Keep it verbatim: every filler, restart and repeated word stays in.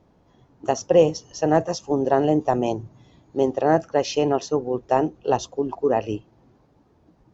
Després s'ha anat esfondrant lentament mentre ha anat creixent al seu voltant l'escull coral·lí.